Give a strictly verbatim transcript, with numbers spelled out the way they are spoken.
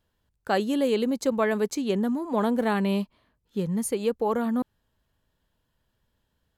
கையில எலுமிச்சம்பழம் வச்சு என்னமோ மொணங்கறானே, என்ன செய்ய போறானோ?